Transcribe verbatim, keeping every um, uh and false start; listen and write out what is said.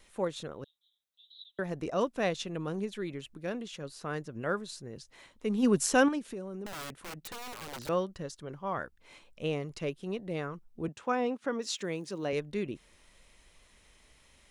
Fortunately, had the old-fashioned among his readers begun to show signs of nervousness, then he would suddenly feel in the mood for a tune on his Old Testament harp, and, taking it down, would twang from its strings a lay of duty.